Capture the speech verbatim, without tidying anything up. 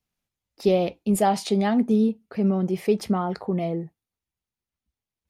Gie, ins has cha gnanc dir quei mondi fetg mal cun el.